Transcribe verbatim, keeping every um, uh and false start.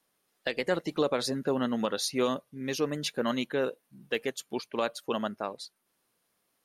Aquest article presenta una enumeració més o menys canònica d'aquests postulats fonamentals.